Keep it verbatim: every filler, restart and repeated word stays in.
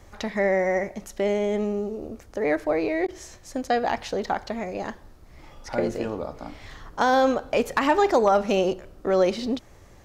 To her, it's been three or four years since I've actually talked to her. Yeah, it's crazy. How do you feel about that? Um, it's I have like a love-hate relationship.